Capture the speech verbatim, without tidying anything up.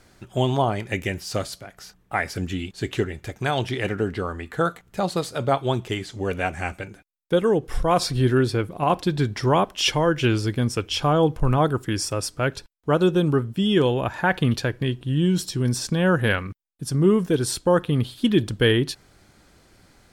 online against suspects. I S M G Security and Technology Editor Jeremy Kirk tells us about one case where that happened. Federal prosecutors have opted to drop charges against a child pornography suspect rather than reveal a hacking technique used to ensnare him. It's a move that is sparking heated debate.